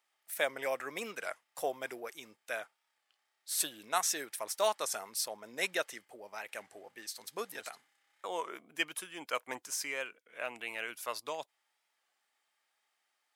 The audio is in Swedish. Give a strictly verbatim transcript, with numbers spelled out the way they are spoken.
fem miljarder och mindre kommer då inte synas i utfallsdata sen som en negativ påverkan på biståndsbudgeten. Och det betyder ju inte att man inte ser ändringar i utfallsdata